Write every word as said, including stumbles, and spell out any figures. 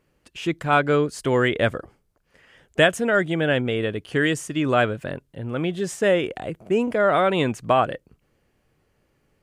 Chicago story ever. That's an argument I made at a Curious City Live event, and let me just say, I think our audience bought it.